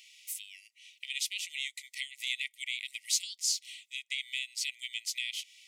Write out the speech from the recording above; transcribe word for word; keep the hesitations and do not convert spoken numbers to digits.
for. I mean, especially when you compare the inequity and the results that the men's and women's national